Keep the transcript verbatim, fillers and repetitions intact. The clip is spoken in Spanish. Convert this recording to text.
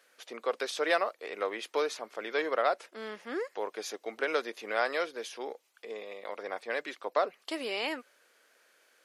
Agustín Cortés Soriano, el obispo de San Feliu de Llobregat, uh-huh. porque se cumplen los diecinueve años de su eh, ordenación episcopal. ¡Qué bien!